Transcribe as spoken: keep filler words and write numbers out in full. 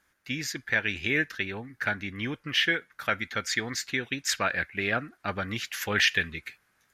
Diese Periheldrehung kann die Newtonsche Gravitationstheorie zwar erklären, aber nicht vollständig.